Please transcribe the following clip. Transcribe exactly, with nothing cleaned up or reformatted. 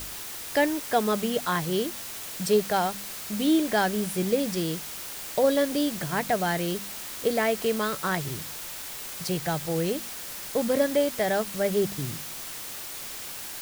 कनकमबी आहे जेका बीलगावी ज़िले जे ओलहंदी घाट वारे इलाइक़े मां आहे, जेका पोइ उभिरंदे तरफ़ वहे थी।